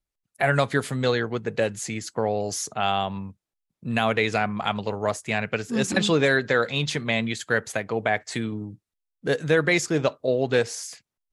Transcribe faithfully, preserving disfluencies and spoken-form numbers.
I don't know if you're familiar with the Dead Sea Scrolls. Um, nowadays, I'm I'm a little rusty on it, but it's mm-hmm. essentially they're they're ancient manuscripts that go back to they're basically the oldest